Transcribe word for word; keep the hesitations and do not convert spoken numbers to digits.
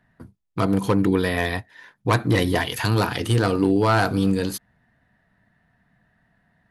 มาเป็นคนดูแลวัดใหญ่ๆทั้งหลายที่เรารู้ว่ามีเงิน